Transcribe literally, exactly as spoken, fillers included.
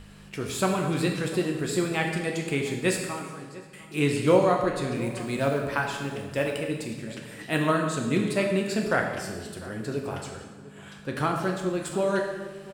For someone who's interested in pursuing acting education, this conference is your opportunity to meet other passionate and dedicated teachers and learn some new techniques and practices to bring to the classroom. The conference will explore